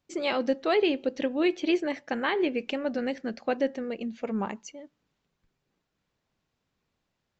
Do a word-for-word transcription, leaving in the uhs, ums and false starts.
Різні аудиторії потребують різних каналів, якими до них надходитиме інформація.